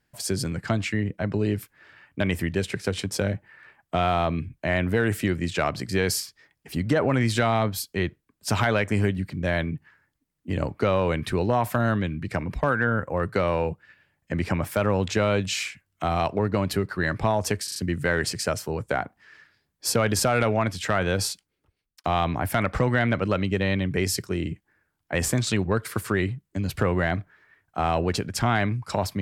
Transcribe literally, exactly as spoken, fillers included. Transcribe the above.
offices in the country, I believe, ninety-three districts, I should say. Um, and very few of these jobs exist. If you get one of these jobs, it, it's a high likelihood you can then, you know, go into a law firm and become a partner, or go and become a federal judge, uh, or go into a career in politics and be very successful with that. So I decided I wanted to try this. Um, I found a program that would let me get in, and basically I essentially worked for free in this program, uh, which at the time cost me